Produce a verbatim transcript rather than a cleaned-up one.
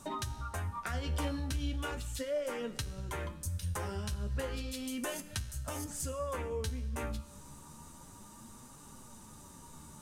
I can be myself again. Ah, baby, I'm sorry.